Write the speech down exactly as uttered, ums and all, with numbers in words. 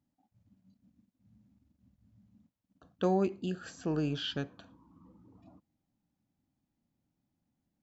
кто их слышит